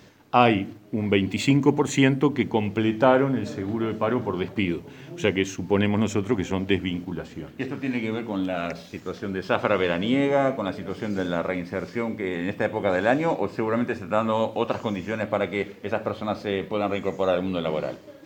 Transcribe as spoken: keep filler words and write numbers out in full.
Hay un veinticinco por ciento que completaron el seguro de paro por despido, o sea que suponemos nosotros que son desvinculaciones. ¿Y esto tiene que ver con la situación de zafra veraniega, con la situación de la reinserción que en esta época del año, o seguramente se están dando otras condiciones para que esas personas se puedan reincorporar al mundo laboral?